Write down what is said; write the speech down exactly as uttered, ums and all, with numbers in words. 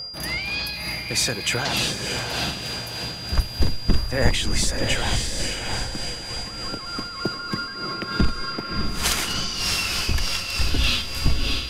They set a trap. They actually set a trap.